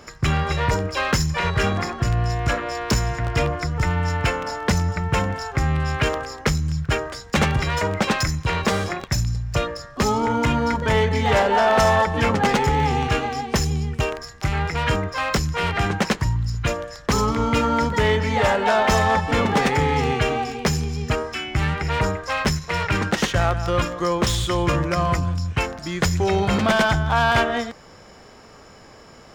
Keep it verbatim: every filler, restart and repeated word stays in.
Grow so long before my eyes.